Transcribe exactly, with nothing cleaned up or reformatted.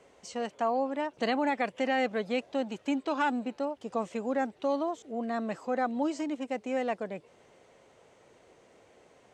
De esta obra tenemos una cartera de proyectos en distintos ámbitos que configuran todos una mejora muy significativa de la conectividad.